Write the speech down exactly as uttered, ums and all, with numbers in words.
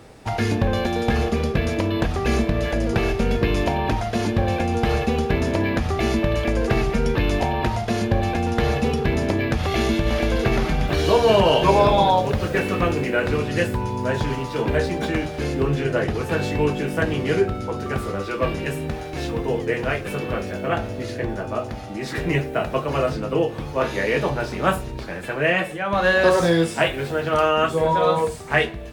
どうもどうもポッドキャスト番組ラジオジです。毎週日曜配信中、よんじゅう代おじさんし号中さんにんによるポッドキャストラジオ番組です。仕事、恋愛、サブカルチャーから身近になった身近にあったバカ話などを和気あいあいと話しています。司会のサムです。山です。タカです。はい、よろしくお願いします。はい、